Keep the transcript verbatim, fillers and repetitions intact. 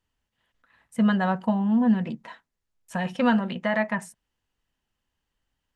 Se mandaba con Manolita. ¿Sabes que Manolita era casada?